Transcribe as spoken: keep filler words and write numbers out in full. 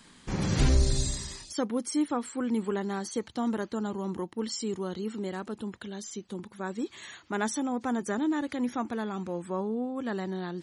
Sabotsy fahafolo ny volana septambra taona roa amby roapolo sy roa arivo miarahaba tomboky lasy sy tomboky vavy manasa anao ampanajana anaraka ny fampalalam-baovao lalaina